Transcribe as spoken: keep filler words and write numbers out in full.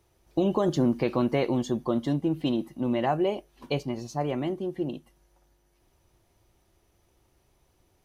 Un conjunt que conté un subconjunt infinit numerable és necessàriament infinit.